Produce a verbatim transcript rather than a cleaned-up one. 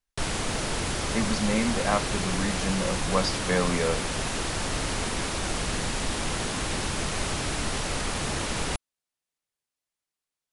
It was named after the region of Westphalia.